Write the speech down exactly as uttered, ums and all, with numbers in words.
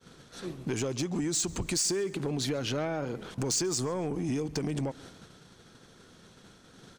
Sim. Eu já digo isso porque sei que vamos viajar, vocês vão, e eu também de uma...